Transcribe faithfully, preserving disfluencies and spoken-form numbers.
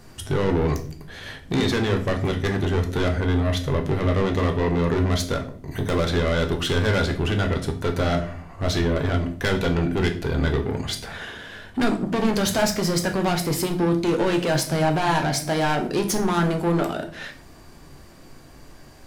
Ouluun. Niin, Senior Partner -kehitysjohtaja Elina Astola Pyhällä ravintolakolmion ryhmästä. Minkälaisia ajatuksia heräsi, kun sinä katsot tätä asiaa ihan käytännön yrittäjän näkökulmasta? No, pidin tuosta äskeisestä kovasti. Siinä puhuttiin oikeasta ja väärästä. Ja itse mä oon niin kun